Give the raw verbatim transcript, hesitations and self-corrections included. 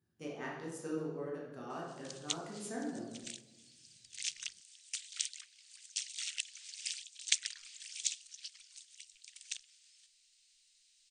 They act as though the word of God does not concern them.